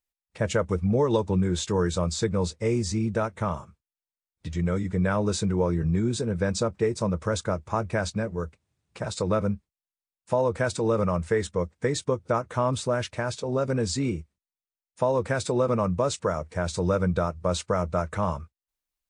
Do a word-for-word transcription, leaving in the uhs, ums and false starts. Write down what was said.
Catch up with more local news stories on signals a z dot com. Did you know you can now listen to all your news and events updates on the Prescott Podcast Network, Cast eleven? Follow Cast eleven on Facebook, facebook.com slash cast 11az. Follow Cast eleven on Buzzsprout, cast eleven dot buzzsprout dot com.